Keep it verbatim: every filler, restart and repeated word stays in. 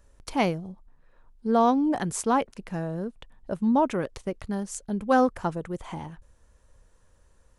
Tail. Long and slightly curved, of moderate thickness and well covered with hair.